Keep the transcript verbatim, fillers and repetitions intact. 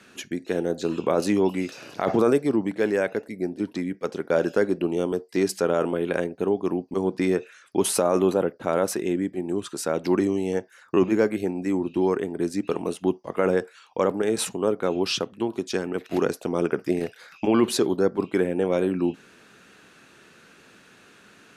कुछ भी कहना जल्दबाजी होगी। आपको बता दें कि रूबिका लियाकत की गिनती टीवी पत्रकारिता की दुनिया में तेज तरार महिला एंकरों के रूप में होती है। वो साल दो हज़ार अठारह से एबीपी न्यूज़ के साथ जुड़ी हुई हैं। रूबिका की हिंदी, उर्दू और अंग्रेजी पर मजबूत पकड़ है और अपने इस हुनर का वो शब्दों के चयन में पूरा इस्तेमाल करती हैं। मूल रूप से उदयपुर की रहने वाली